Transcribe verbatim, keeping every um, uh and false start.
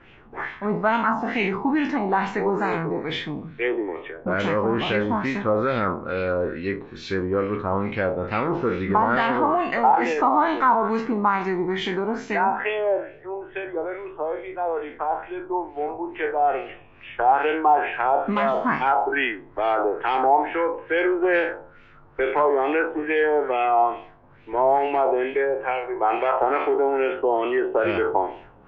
امیدوارم اصلا خیلی خوبی رو تا این لحظه گذرونده باشون. خیلی متشکرم. بله آقای شریفی تازه هم یک سریال رو تمام کردن. تمام شد دیگه. بعد در همون اصفهان قرار بود فیلم برداری بشه درسته؟ نه خیر اون سریال روزهای بی‌نواری فصل دوم بود که در شهر مشهد ابری بله تمام شد. سه روزه به پایان رسیده و ما اومدیم به تقریبا وطن خودمون اصفهانی سری بخوام.